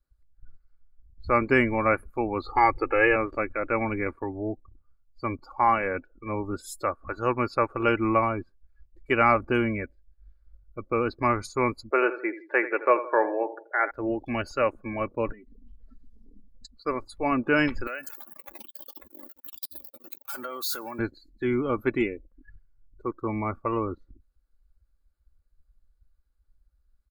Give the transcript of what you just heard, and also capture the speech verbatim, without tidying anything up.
So I'm doing what I thought was hard today. I was like, I don't want to go for a walk. So I'm tired and all this stuff. I told myself a load of lies to get out of doing it. But it's my responsibility to take the dog for a walk and to walk myself and my body. So that's what I'm doing today. And I also wanted to do a video, talk to all my followers.